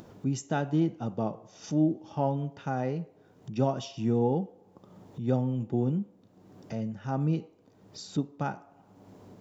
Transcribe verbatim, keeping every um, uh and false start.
we studied about Foo Hong Tatt, George Yeo Yong Boon and Hamid Supaat